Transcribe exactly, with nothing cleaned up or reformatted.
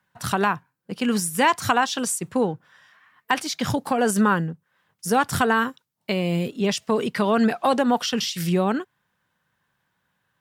התחלה, זה כאילו, זה התחלה של הסיפור, אל תשכחו כל הזמן, זו התחלה, יש פה עיקרון מאוד עמוק של שוויון,